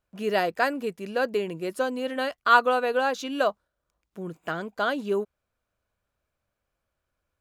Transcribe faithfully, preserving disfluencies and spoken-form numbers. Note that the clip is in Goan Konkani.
गिरायकान घेतिल्लो देणगेचो निर्णय आगळो वेगळो आशिल्लो, पूण तांकां येव